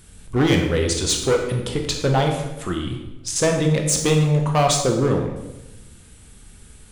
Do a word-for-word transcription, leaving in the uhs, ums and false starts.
Brian raised his foot and kicked the knife free, sending it spinning across the room.